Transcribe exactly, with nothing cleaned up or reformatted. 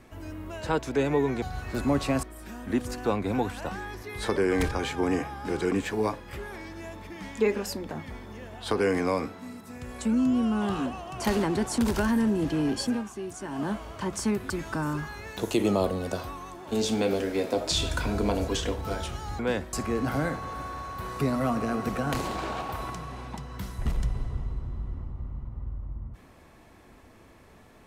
차 두 대 해먹은 게 립스틱도 한 개 해먹읍시다. 서대영이 다시 보니 여전히 좋아? 예, 그렇습니다. 서대영이 넌? 중희님은 자기 남자친구가 하는 일이 신경 쓰이지 않아? 다칠까? 도깨비 마을입니다. 인신매매를 위해 납치, 감금하는 곳이라고 봐야죠. 왜? It's getting hurt. Being around a guy with a gun.